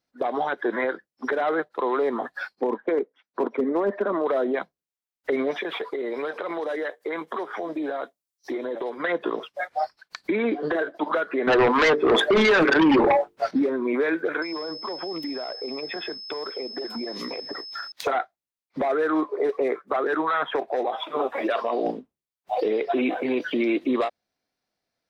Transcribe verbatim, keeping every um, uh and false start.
vamos a tener graves problemas. ¿Por qué? Porque nuestra muralla, en ese, eh, nuestra muralla en profundidad tiene dos metros y de altura tiene dos metros y el río y el nivel del río en profundidad en ese sector es de diez metros. O sea, va a haber eh, eh, va a haber una socovación que llama uno eh, y, y, y, y va